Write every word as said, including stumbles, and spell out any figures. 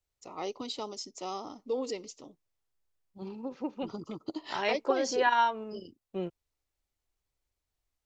자, 아이콘 시험은 진짜 너무 재밌어. 아이콘 아이콘 시, 음, 시험, 음,